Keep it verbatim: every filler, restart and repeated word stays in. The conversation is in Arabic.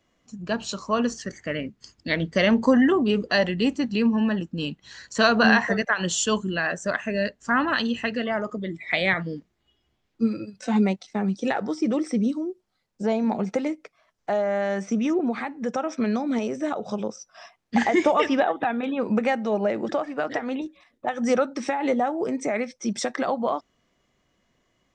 تتجابش خالص في الكلام. يعني الكلام كله بيبقى ريليتد ليهم هما الاتنين، سواء بقى بالظبط. حاجات عن الشغل، سواء حاجة فاهمة، أي حاجة ليها علاقة بالحياة عموما. م- م. فهماكي فهماكي. لا بصي، دول سيبيهم زي ما قلت لك. آه سيبيهم، وحد طرف منهم هيزهق وخلاص. تقفي بقى وتعملي بجد والله، وتقفي بقى وتعملي تاخدي رد فعل لو انت عرفتي بشكل او باخر